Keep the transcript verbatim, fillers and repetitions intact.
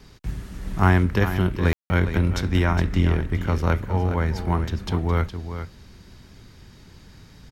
I am definitely open to the idea because I've always wanted to work